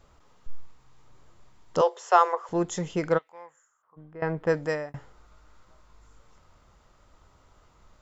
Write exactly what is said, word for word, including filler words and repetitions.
топ самых лучших игроков ген тэ дэ